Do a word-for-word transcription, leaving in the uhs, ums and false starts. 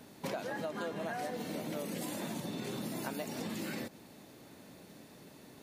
Cả con rau thơm các bạn nhé, thơm ăn đấy.